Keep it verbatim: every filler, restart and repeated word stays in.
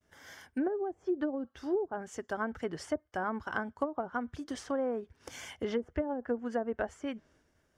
Me voici de retour en cette rentrée de septembre, encore remplie de soleil. J'espère que vous avez passé